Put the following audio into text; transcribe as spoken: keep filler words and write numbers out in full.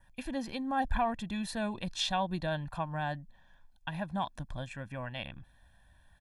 If it is in my power to do so, it shall be done, comrade. I have not the pleasure of your name."